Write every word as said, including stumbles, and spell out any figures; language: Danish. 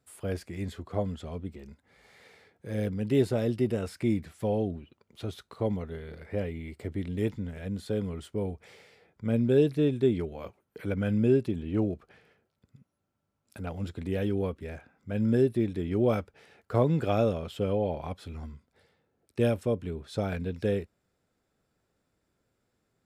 genopfriske ens hukommelse op igen. Øh, men det er så alt det, der er sket forud. Så kommer det her i kapitel nitten af anden Samuels bog. Man meddelte Joab, eller man meddelte Joab, nej, undskyld, det er Joab, ja. Man meddelte Joab, kongen græder og sørger over Absalom. Derfor blev sejren den dag